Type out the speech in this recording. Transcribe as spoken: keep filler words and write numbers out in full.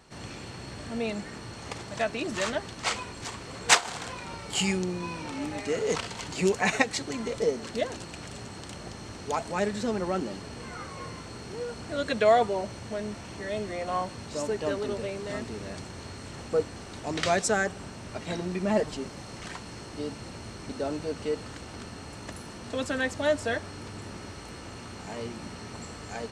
I mean, I got these, didn't I? You, you did. You actually did. Yeah. Why, why did you tell me to run then? You look adorable when you're angry and all. Just don't, like don't the little vein that. there. Don't do that. But on the bright side, I can't even be mad at you. You, you done good, kid. So what's our next plan, sir? I... I...